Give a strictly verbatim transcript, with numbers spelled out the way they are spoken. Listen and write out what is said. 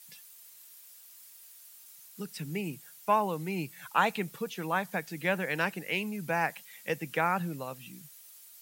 Look to me. Follow me. I can put your life back together, and I can aim you back at the God who loves you.